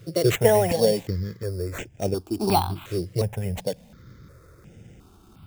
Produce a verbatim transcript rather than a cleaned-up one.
That's this still one is Greg and, and these other people yeah. who went to the inspection.